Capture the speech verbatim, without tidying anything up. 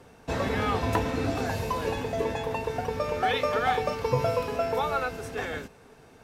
Ready? All right. Falling up the stairs.